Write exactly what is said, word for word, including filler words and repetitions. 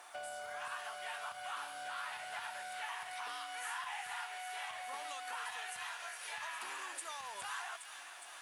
Roller coasters.